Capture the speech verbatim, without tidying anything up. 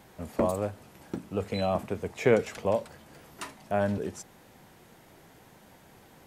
and father looking after the church clock, and it's